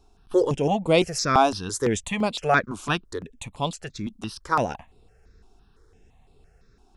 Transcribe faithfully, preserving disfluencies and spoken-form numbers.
For at all greater sizes there is too much light reflected to constitute this color.